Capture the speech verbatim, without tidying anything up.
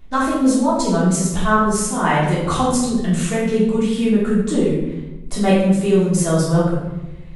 Nothing was wanting on Missus Palmer's side that constant and friendly good humour could do to make them feel themselves welcome.